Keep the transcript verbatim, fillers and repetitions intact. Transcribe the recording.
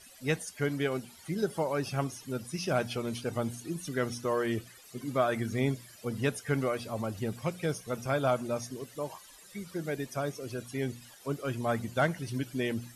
jetzt können wir, und viele von euch haben es mit Sicherheit schon in Stefans Instagram-Story und überall gesehen, und jetzt können wir euch auch mal hier im Podcast dran teilhaben lassen und noch viel, viel mehr Details euch erzählen und euch mal gedanklich mitnehmen